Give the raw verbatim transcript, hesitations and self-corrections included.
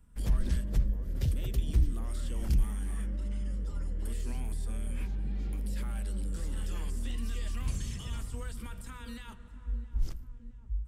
Maybe you lost your mind. What's wrong, son? I'm tired of losing. I'm sitting up drunk, and I swear it's my time now.